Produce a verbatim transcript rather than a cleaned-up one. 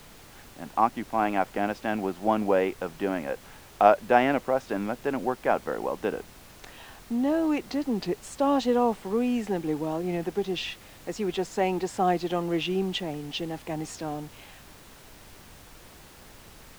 And occupying Afghanistan was one way of doing it. Uh, Diana Preston, that didn't work out very well, did it? No, it didn't. It started off reasonably well. You know, the British, as you were just saying, decided on regime change in Afghanistan.